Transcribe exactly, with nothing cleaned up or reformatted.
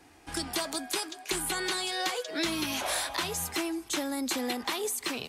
Could double dip, cause I know you like me. Ice cream, chillin', chillin', ice cream.